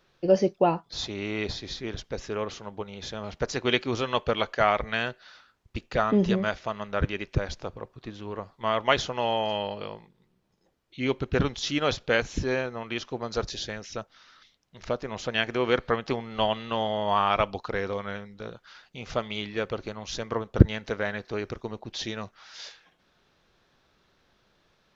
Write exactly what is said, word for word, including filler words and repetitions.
queste cose qua. Sì, sì, sì, le spezie loro sono buonissime. Le spezie quelle che usano per la carne, piccanti, a Mhm. me fanno andare via di testa, proprio, ti giuro. Ma ormai sono... Io peperoncino e spezie non riesco a mangiarci senza. Infatti non so neanche, devo avere probabilmente un nonno arabo, credo, nel- in famiglia, perché non sembro per niente veneto io per come cucino.